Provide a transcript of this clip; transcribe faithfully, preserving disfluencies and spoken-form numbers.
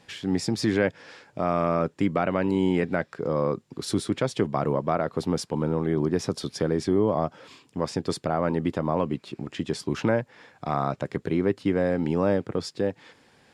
Myslím si, že uh, tí barmani jednak uh, sú súčasťou baru a bar, ako sme spomenuli, ľudia sa socializujú a vlastne to správanie by tam malo byť určite slušné a také prívetivé, milé proste.